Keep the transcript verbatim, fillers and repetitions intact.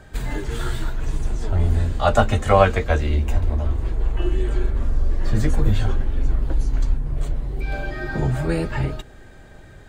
저희는 어떻게 들어갈 때까지 이렇게 하는구나. 저 찍고 계셔. 오후에 발견.